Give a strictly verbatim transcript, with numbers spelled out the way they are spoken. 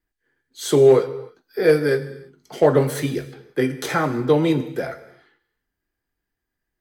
så eh, har de fel. Det kan de inte.